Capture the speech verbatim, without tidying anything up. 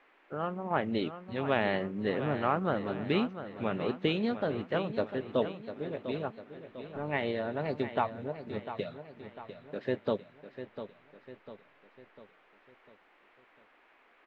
nó nó hoài niệm, nhưng mà để mà nói mà mình biết mà nổi tiếng nhất thì chắc là cà phê Tùng, biết bạn biết không? Nó ngay nó ngay trung tâm, nó ngay chợ cà phê Tùng.